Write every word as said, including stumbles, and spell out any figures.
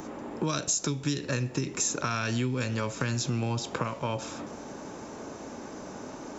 What stupid antics are you and your friends most proud of?